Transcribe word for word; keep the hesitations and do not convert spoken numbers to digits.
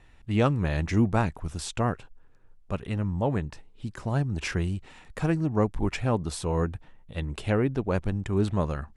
The young man drew back with a start, but in a moment he climbed the tree, cutting the rope which held the sword, and carried the weapon to his mother.